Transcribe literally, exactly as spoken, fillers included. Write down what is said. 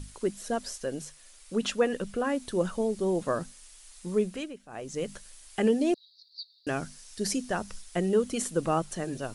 liquid substance which, when applied to a holdover, revivifies it and enables the owner to sit up and notice the bartender.